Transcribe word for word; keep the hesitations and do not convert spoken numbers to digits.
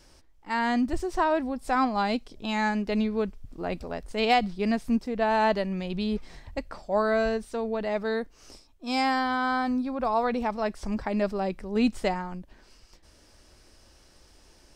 And this is how it would sound like, and then you would, like, let's say add unison to that and maybe a chorus or whatever, and you would already have like some kind of like lead sound.